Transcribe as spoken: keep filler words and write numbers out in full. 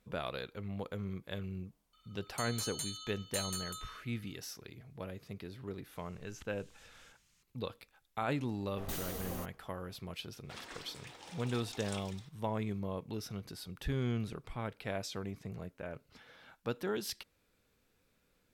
about it and and, and the times that we've been down there previously, what I think is really fun is that, look, I love driving in my car as much as the next person. Windows down, volume up, listening to some tunes or podcasts or anything like that. But there is